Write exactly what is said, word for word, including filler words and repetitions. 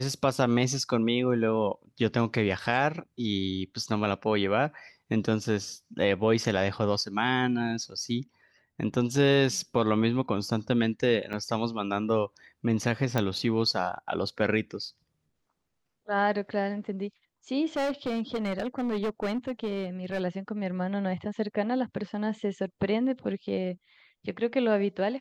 veces pasa meses conmigo y luego yo tengo que viajar y pues no me la puedo llevar. Entonces eh, voy y se la dejo dos semanas o así. Entonces, por lo mismo, constantemente nos estamos mandando mensajes alusivos a, a los perritos. Claro, claro, entendí. Sí, sabes que en general cuando yo cuento que mi relación con mi hermano no es tan cercana, las personas se sorprenden porque yo creo que lo habitual es